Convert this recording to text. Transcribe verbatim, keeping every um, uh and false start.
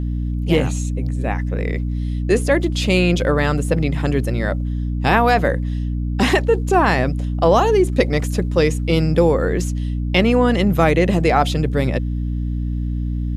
Yeah. Yes, exactly. This started to change around the seventeen hundreds in Europe. However, at the time, a lot of these picnics took place indoors. Anyone invited had the option to bring a